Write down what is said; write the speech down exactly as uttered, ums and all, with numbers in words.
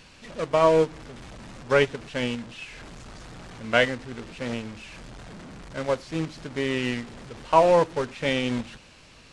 about the rate of change, the magnitude of change, and what seems to be the power for change